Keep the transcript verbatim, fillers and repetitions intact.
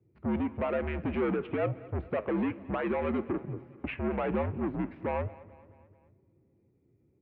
O'lik parlamenti joylashgan Mustaqillik maydonida turibmiz. Ushbu maydon O'zbekiston